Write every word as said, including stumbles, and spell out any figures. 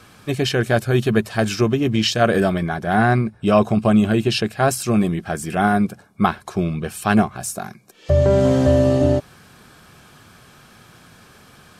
اینه که شرکت‌هایی که به تجربه بیشتر ادامه ندن یا کمپانی‌هایی که شکست رو نمیپذیرند محکوم به فنا هستند.